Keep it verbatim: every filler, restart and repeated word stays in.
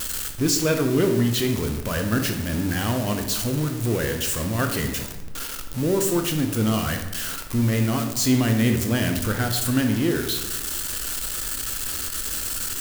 This letter will reach England by a merchantman now on its homeward voyage from Archangel. More fortunate than I, who may not see my native land perhaps for many years.